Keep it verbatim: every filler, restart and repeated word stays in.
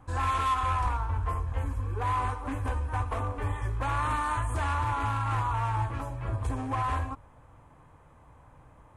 Lagu tentang pembebasan, juang.